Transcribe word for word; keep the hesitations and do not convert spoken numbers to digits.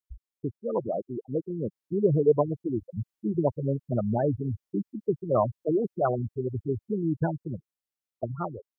To celebrate the opening of Studio Hillabong Solutions is offering an amazing fifty percent off all selling services to new customers. And hurry,